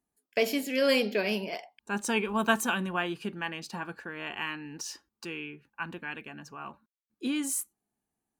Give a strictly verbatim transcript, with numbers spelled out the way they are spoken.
but she's really enjoying it. That's so good. Well, that's the only way you could manage to have a career and do undergrad again as well. Is